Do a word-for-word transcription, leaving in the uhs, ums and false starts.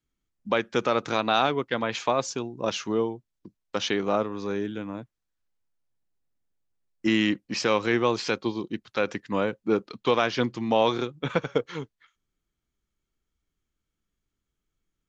vai tentar aterrar na água, que é mais fácil, acho eu. Está cheio de árvores a ilha, não é? E isto é horrível, isto é tudo hipotético, não é? De- Toda a gente morre.